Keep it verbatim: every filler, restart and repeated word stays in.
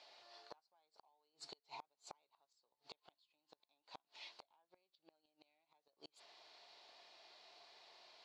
That's why it's always good to have a side hustle, different streams of income. The average millionaire has at least